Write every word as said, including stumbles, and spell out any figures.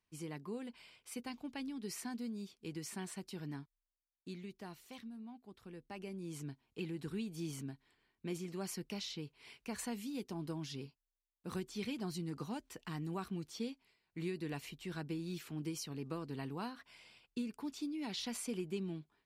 disait la Gaule, c'est un compagnon de saint Denis et de saint Saturnin. Il lutta fermement contre le paganisme et le druidisme, mais il doit se cacher, car sa vie est en danger. Retiré dans une grotte à Noirmoutier, lieu de la future abbaye fondée sur les bords de la Loire, il continue à chasser les démons,